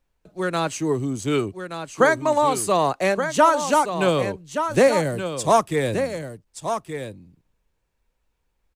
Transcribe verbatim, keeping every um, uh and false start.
We're not sure who's who. We're not sure. Craig Melanson and John Jacques. They're talking. They're talking.